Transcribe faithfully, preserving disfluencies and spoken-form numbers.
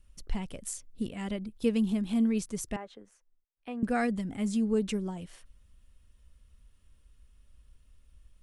packets," he added, giving him Henry's dispatches, "and guard them as you would your life."